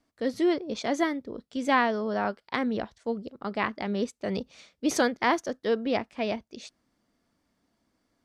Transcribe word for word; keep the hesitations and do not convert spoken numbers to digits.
közül, és ezentúl kizárólag emiatt fogja magát emészteni, viszont ezt a többiek helyett is